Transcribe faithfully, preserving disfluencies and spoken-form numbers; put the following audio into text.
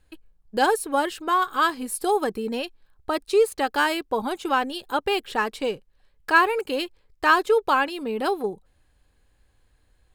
દસ વર્ષમાં આ હિસ્સો વધીને પચ્ચીસ ટકાએ પહોંચવાની અપેક્ષા છે, કારણ કે તાજું પાણી મેળવવું